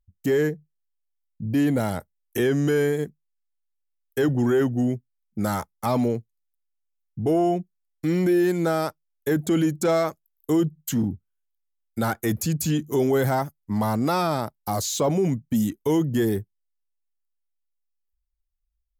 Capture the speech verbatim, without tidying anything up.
nke dị na-eme egwuregwu na-amụ, bụ ndị na-etolite otu n'etiti onwe ha ma na-asọmpi oge